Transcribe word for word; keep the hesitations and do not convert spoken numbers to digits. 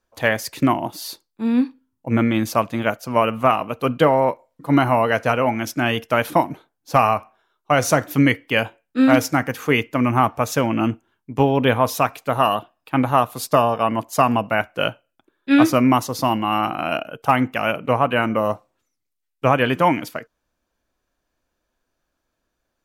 T's knas. Mm. Om jag minns allting rätt så var det varvet. Och då kom jag ihåg att jag hade ångest när jag gick därifrån. Så här, har jag sagt för mycket? Mm. Har jag snackat skit om den här personen? Borde jag ha sagt det här? Kan det här förstöra något samarbete? Mm. Alltså en massa sådana uh, tankar. Då hade jag ändå då hade jag lite ångest faktiskt.